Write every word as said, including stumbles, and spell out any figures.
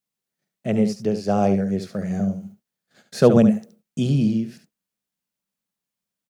and its desire is for him. So when Eve